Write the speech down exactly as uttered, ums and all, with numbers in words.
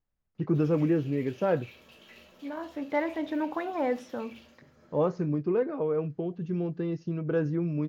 Pico das Agulhas Negras, sabe? Nossa, interessante, eu não conheço. Nossa, é muito legal. É um ponto de montanha assim no Brasil muito